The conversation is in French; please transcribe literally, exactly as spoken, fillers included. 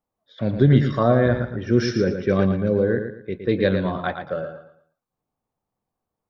Son demi-frère Joshua John Miller est également acteur.